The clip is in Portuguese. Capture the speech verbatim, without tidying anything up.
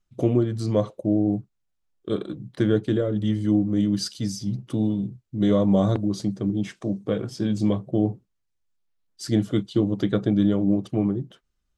Como ele desmarcou, eh, teve aquele alívio meio esquisito, meio amargo, assim, também. Tipo, pera, se ele desmarcou, significa que eu vou ter que atender ele em algum outro momento.